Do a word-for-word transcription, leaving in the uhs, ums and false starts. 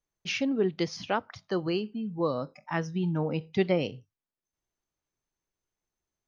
Automation will disrupt the way we work as we know it today.